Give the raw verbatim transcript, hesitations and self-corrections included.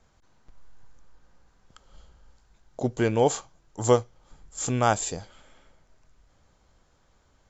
куплинов в фнафе